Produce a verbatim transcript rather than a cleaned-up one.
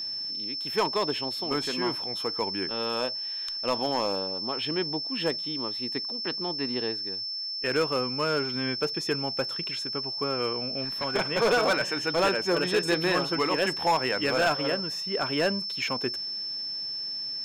qui fait encore des chansons. Monsieur actuellement. François Corbier. Euh, alors bon, euh, moi j'aimais beaucoup Jackie, moi, parce qu'il était complètement déliré, ce gars. Et alors, euh, moi, je n'aimais pas spécialement Patrick, je sais pas pourquoi euh, on, on me fait en dernier. voilà, voilà, c'est le seul voilà, qui reste. Obligé de l'aimer. Ou alors tu prends Ariane. Il y avait voilà. Ariane aussi, Ariane qui chantait